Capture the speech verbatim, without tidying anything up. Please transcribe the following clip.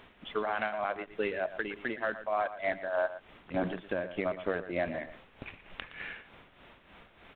Toronto, obviously, uh, pretty pretty hard fought, and uh, you know just uh, came up short at the end there.